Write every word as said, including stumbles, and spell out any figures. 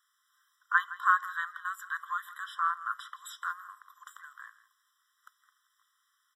Einparkrempler sind ein häufiger Schaden an Stoßstangen und Kotflügeln.